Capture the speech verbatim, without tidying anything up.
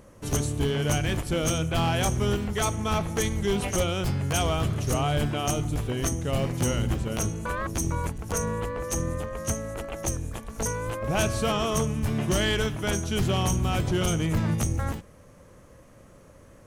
Twisted and it turned, I often got my fingers burned. Now I'm trying not to think of Journey's End. I've had some great adventures on my journey.